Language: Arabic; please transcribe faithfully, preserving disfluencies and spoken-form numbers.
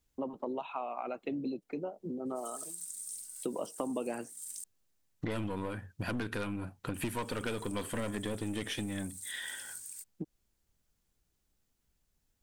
انا بطلعها على تمبلت كده ان انا تبقى اسطمبة جاهزة. جامد والله، بحب الكلام ده. كان في فترة كده كنت بتفرج على فيديوهات انجكشن يعني.